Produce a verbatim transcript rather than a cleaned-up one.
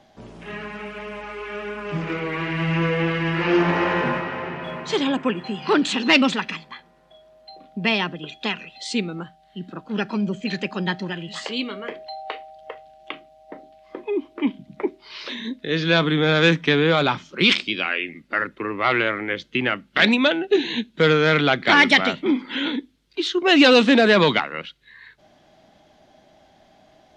Serà la policía. Conservemos la calma. Ve a abrir, Terry. Sí, mamá. Y procura conducirte con naturalidad. Sí, mamá. Es la primera vez que veo a la frígida e imperturbable Ernestina Penniman perder la calma. ¡Cállate! Y su media docena de abogados.